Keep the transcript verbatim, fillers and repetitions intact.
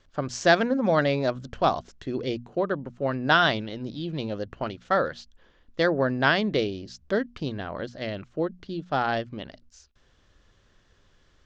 from seven in the morning of the twelfth to a quarter before nine in the evening of the twenty-first, there were nine days, thirteen hours, and forty-five minutes.